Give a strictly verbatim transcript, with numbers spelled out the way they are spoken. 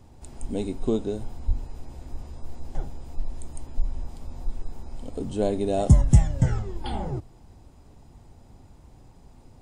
make it quicker. I'll drag it out.